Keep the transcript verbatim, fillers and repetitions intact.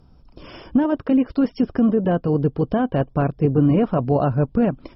Нават калі хтосьці з кандыдатаў у дэпутаты ад партыі бэ эн эф або а гэ пэ